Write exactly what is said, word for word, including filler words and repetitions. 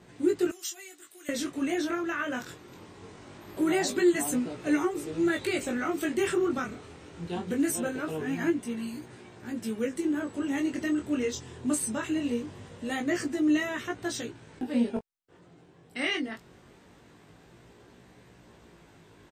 قلت لهم شويه بالكولاج، الكولاج راه لا علاقه، كولاج بالاسم، العنف ما كاثر، العنف الداخل والبرا. بالنسبه للعنف عندي عندي والدي النهار كله هاني قدام الكولاج من الصباح لليل، لا نخدم لا حتى شيء. انا